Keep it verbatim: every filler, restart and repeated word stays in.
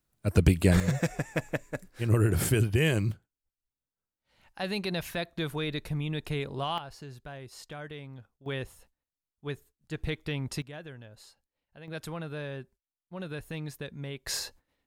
at the beginning in order to fit it in. I think an effective way to communicate loss is by starting with with depicting togetherness. I think that's one of the one of the things that makes